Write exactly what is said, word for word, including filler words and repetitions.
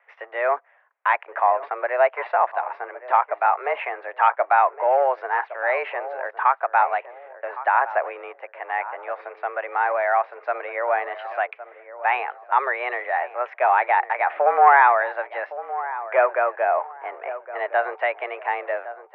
to do, I can call up somebody like yourself, Dawson, and talk about missions or talk about goals and aspirations or talk about, like, those dots that we need to connect, and you'll send somebody my way or I'll send somebody your way, and it's just like, bam, I'm re-energized. Let's go. I got I got four more hours of just go, go, go in me, and it doesn't take any kind of